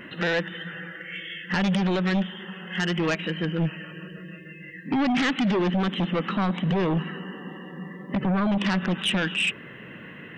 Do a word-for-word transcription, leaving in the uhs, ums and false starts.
spirits, how to do deliverance, how to do exorcism. We wouldn't have to do as much as we're called to do at the Roman Catholic Church.